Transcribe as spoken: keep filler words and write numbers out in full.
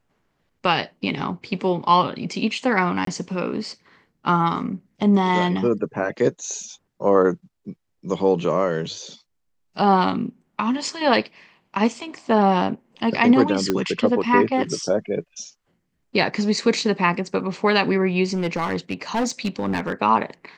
But, you know, people all to each their own, I suppose. Um, and then Does that include the packets or the whole jars? Um, honestly, like I think the like I, I know we switched to the packets. The packets. Yeah, because we switched to the packets, but before that we were using the jars because people never got it.